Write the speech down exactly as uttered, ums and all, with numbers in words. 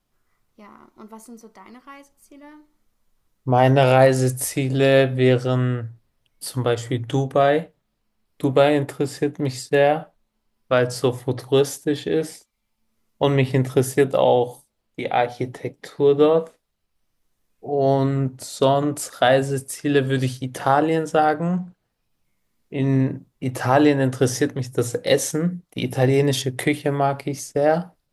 Ja, und was sind so deine Reiseziele? Meine Reiseziele wären zum Beispiel Dubai. Dubai interessiert mich sehr, weil es so futuristisch ist. Und mich interessiert auch die Architektur dort. Und sonst Reiseziele würde ich Italien sagen. In Italien interessiert mich das Essen. Die italienische Küche mag ich sehr.